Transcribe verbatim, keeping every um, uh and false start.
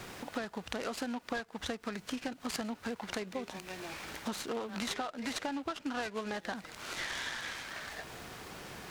Nuk po e kuptoj, ose nuk po e kuptoj politikën, ose nuk po e kuptoj botën. Ose diçka diçka nuk është në rregull me ta.